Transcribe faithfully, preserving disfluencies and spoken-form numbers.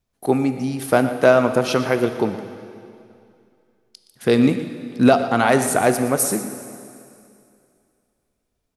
كوميدي فانت ما بتعرفش تعمل حاجه غير الكوميدي. فاهمني؟ لا انا عايز عايز ممثل.